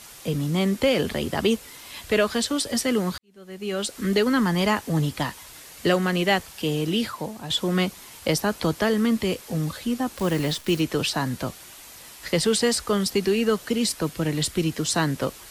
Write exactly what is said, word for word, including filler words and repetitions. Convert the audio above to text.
eminente, el rey David. Pero Jesús es el ungido de Dios de una manera única. La humanidad que el Hijo asume está totalmente ungida por el Espíritu Santo. Jesús es constituido Cristo por el Espíritu Santo.